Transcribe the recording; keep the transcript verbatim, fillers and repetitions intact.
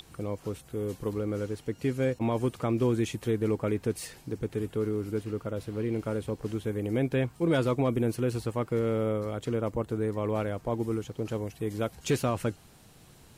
când au fost problemele respective. Am avut cam douăzeci și trei de localități de pe teritoriul județului Caraș-Severin în care s-au produs evenimente. Urmează acum, bineînțeles, să se facă acele rapoarte de evaluare a pagubelor și atunci vom ști exact ce s-a afectat